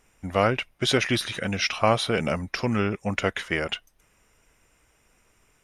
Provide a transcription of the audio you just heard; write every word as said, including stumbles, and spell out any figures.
Wald, bis er schließlich eine Straße in einem Tunnel unterquert.